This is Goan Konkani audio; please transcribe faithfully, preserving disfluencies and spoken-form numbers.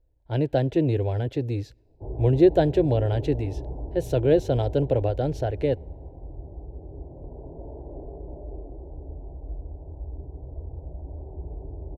आनी तांचे निर्वाणाचे दीस, म्हणजे तांच्या मरणाचे दीस, हे सगळे सनातन प्रभातांत सारके येतात.